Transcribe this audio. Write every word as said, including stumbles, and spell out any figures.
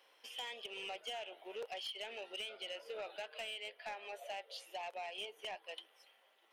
rusange mu majyaruguru ashyira mu burengerazuba bw'akarere ka Moshach zabaye zihagaritswe